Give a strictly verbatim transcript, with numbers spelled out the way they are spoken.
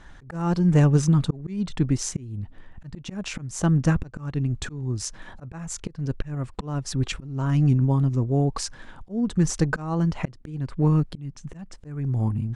The garden there was not a weed to be seen, and to judge from some dapper gardening tools, a basket and a pair of gloves which were lying in one of the walks, old Mister Garland had been at work in it that very morning.